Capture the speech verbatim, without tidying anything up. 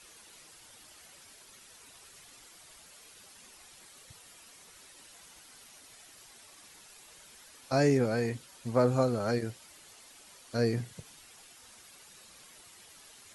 ايوه ايوه، فالهالا، ايوه ايوه.